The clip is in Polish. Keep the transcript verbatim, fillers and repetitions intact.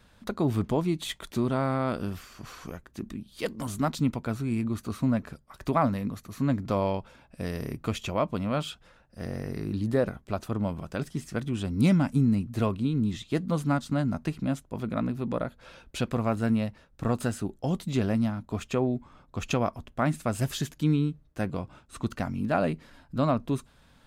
Taką wypowiedź, która jak gdyby jednoznacznie pokazuje jego stosunek, aktualny jego stosunek do e, Kościoła, ponieważ e, lider Platformy Obywatelskiej stwierdził, że nie ma innej drogi niż jednoznaczne, natychmiast po wygranych wyborach przeprowadzenie procesu oddzielenia Kościołu, Kościoła od państwa ze wszystkimi tego skutkami. I dalej Donald Tusk